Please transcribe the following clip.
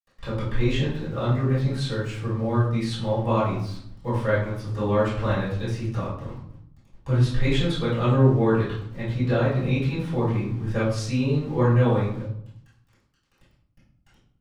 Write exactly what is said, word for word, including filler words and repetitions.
Up a patient and unremitting search for more of these small bodies, or fragments of the large planet as he thought them. But his patience went unrewarded, and he died in eighteen forty without seeing or knowing